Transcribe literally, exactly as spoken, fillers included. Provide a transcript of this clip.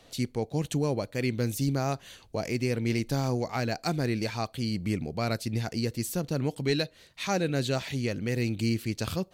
تيبو كورتوا وكريم بنزيما وإيدير ميليتاو على أمل اللحاق بالمباراة النهائية السبت المقبل حال نجاح الميرينغي في تخطي